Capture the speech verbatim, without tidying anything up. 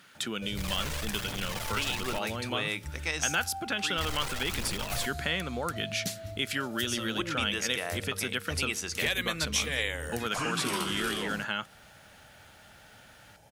to a new month into the you know first of the following month, that and that's potentially another month of vacancy loss. You're paying the mortgage if you're really so really trying. And if, if it's okay, a difference of get him in the chair over the course of a year, year and a half.